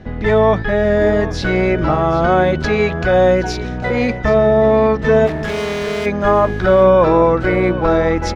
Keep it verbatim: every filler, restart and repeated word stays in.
your heads, ye mighty gates, behold the King of glory waits.